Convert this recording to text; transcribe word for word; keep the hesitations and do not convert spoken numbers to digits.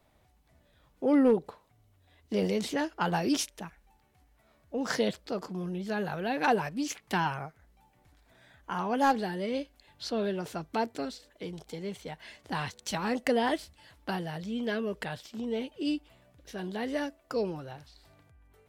Un look de letra a la vista. Un gesto comunica la braga a la vista. Ahora hablaré sobre los zapatos en tendencia, las chanclas, bailarinas, mocasines y sandalias cómodas.